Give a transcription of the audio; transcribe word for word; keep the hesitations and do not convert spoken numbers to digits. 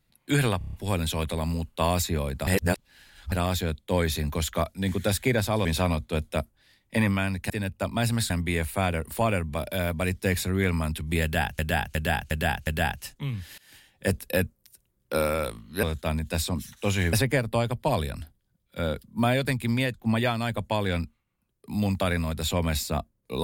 yhdellä puhelinsoitolla muuttaa asioita, tehdä asioita toisin, koska niin kuin tässä kirjassa aloin sanottu, että enemmän kätin, että mä esimerkiksi be a father, father but, uh, but it takes a real man to be a dad, a dad, a dad, a dad, a dad. Mm. Että et, uh, niin tässä on tosi hyvä. Se kertoo aika paljon. Uh, mä jotenkin mietin, kun mä jaan aika paljon mun tarinoita somessa